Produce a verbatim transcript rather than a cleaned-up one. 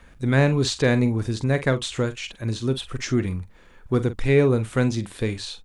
The man was standing with his neck outstretched and his lips protruding, with a pale and frenzied face.